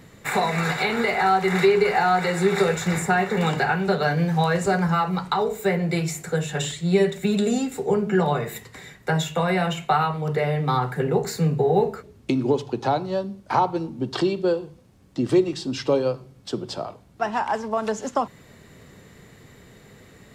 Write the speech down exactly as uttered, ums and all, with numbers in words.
Vom N D R, dem W D R, der Süddeutschen Zeitung und anderen Häusern haben aufwendigst recherchiert, wie lief und läuft das Steuersparmodell Marke Luxemburg. In Großbritannien haben Betriebe die wenigsten Steuer zu bezahlen. Aber Herr Asselborn, das ist doch